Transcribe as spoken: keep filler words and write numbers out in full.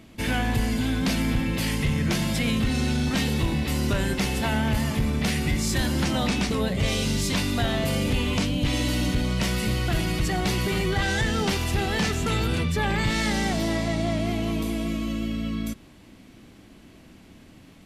ตัวเองใช่ไหมที่ปักใจไปแล้วว่าเธอสนใจ